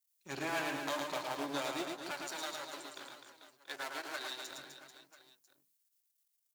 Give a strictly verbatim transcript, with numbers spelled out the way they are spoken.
Erregaren aurka jarrunagatik kartzelan sartu zuten, eta bertan hil zuten.